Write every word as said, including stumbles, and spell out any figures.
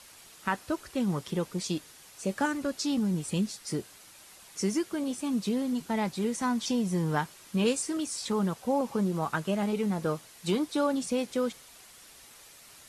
はち得点を記録し、セカンドチームに選出。続くにせんじゅうにからじゅうさんシーズンは、ネイスミス賞の候補にも挙げられるなど、順調に成長し、